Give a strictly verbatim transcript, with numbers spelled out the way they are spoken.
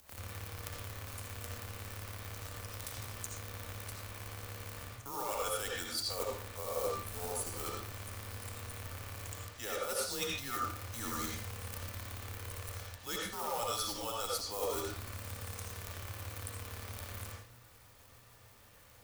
Lake Erie. Lake Huron is the one that's above it.